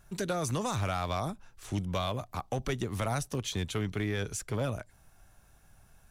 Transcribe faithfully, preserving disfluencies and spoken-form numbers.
Teda znova hráva futbal a opäť v Roztočne, čo mi príde skvelé.